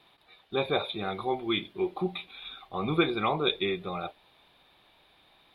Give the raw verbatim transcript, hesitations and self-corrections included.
L'affaire fit un grand bruit aux Cook, en Nouvelle-Zélande et dans la